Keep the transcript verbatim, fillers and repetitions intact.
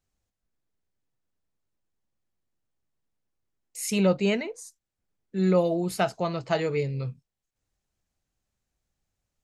Si lo tienes, lo usas cuando está lloviendo.